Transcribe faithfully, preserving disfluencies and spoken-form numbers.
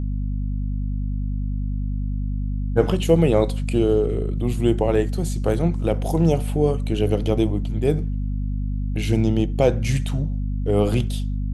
Mais après, tu vois, moi, il y a un truc euh, dont je voulais parler avec toi, c'est par exemple, la première fois que j'avais regardé Walking Dead, je n'aimais pas du tout euh, Rick.